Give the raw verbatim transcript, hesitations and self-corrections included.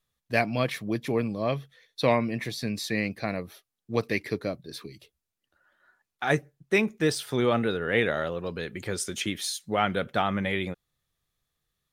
that much with Jordan Love. So I'm interested in seeing kind of what they cook up this week. I think this flew under the radar a little bit because the Chiefs wound up dominating